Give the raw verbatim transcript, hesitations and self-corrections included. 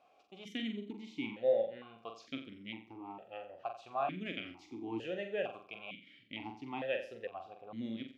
実際に僕自身もうんと近くにね、はちまんえんぐらいかな、築ごじゅうねんぐらいの物件にはちまんえんぐらいで住んでましたけども、やっ